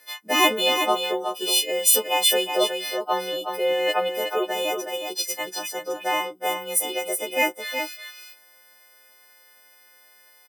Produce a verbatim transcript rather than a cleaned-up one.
De mennyire apró a kis szokásaitok, amit, amit próbáljátok egy kicsit kitartatóbbá tenni az életeteket.